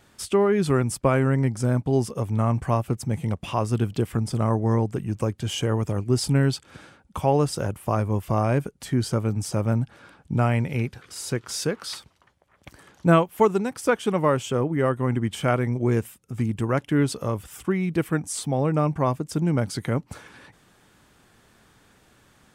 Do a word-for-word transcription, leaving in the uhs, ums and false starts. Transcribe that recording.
Stories or inspiring examples of nonprofits making a positive difference in our world that you'd like to share with our listeners, call us at five oh five, two seven seven, nine eight six six. Now, for the next section of our show, we are going to be chatting with the directors of three different smaller nonprofits in New Mexico.